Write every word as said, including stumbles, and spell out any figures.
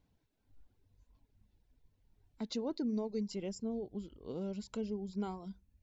а чего ты много интересного расскажи узнала